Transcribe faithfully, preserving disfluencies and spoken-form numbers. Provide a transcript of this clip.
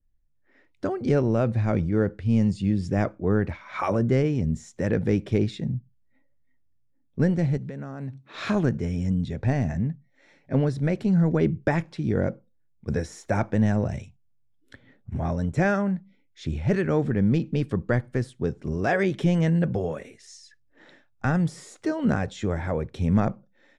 Don't you love how Europeans use that word holiday instead of vacation? Linda had been on holiday in Japan and was making her way back to Europe with a stop in L A. While in town, she headed over to meet me for breakfast with Larry King and the boys. I'm still not sure how it came up,